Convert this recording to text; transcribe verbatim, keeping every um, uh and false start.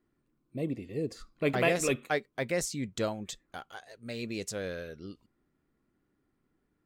Maybe they did. Like, I guess, like I, I guess you don't. Uh, maybe it's a